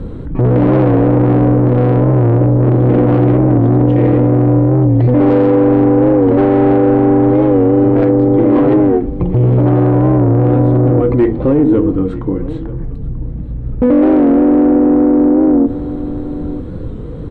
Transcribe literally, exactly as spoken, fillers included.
Plays over those chords.